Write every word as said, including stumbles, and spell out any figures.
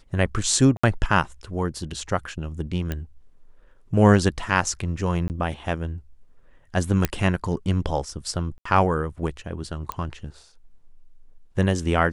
and I pursued my path towards the destruction of the demon, more as a task enjoined by heaven, as the mechanical impulse of some power of which I was unconscious, than as the art